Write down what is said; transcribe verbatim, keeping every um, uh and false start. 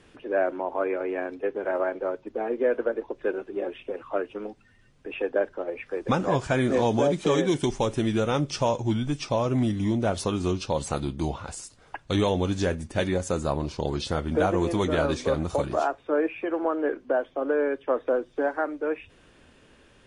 که در ماه‌های آینده به روند عادی برگرده، ولی خب تعداد گردشگران خارجیمون به شدت کاهش پیدا کرده. من آخرین آماری که آقای دکتر فاطمی دارم چا... حدود چهار میلیون در سال هزار و چهارصد و دو هست. آیا آمار جدیدتری هست از زبان شما بشنویم در رابطه با گردشگران خارجی؟ خب افزایشی رو ما در سال چهارصد و سه هم داشت